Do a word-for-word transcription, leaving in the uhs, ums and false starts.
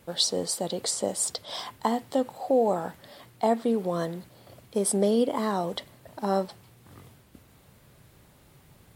forces that exist. At the core, everyone is made out of